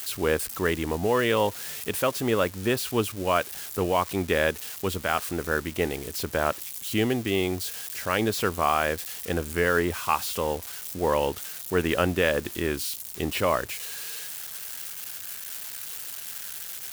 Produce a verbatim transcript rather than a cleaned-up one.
with Grady Memorial. It felt to me like this was what The Walking Dead was about from the very beginning. It's about human beings trying to survive in a very hostile world where the undead is in charge.